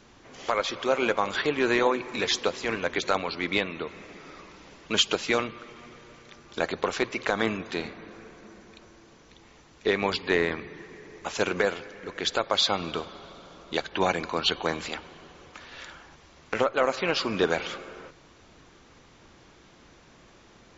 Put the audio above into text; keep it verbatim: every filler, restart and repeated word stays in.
para situar el Evangelio de hoy y la situación en la que estamos viviendo. Una situación en la que proféticamente hemos de hacer ver lo que está pasando y actuar en consecuencia. La oración es un deber.